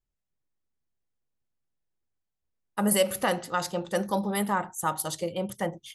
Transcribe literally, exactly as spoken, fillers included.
Ah, mas é importante, eu acho que é importante complementar, sabes? Acho que é importante.